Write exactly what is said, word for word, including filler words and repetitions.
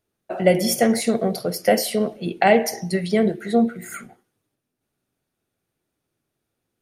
La distinction entre station et halte devient de plus en plus floue.